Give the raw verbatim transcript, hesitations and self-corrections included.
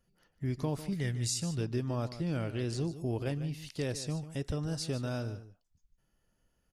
lui confie la mission de démanteler un réseau aux ramifications internationales.